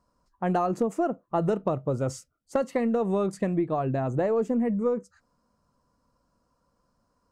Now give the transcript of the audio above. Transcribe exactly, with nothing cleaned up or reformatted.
and also for other purposes. Such kind of works can be called as diversion head works.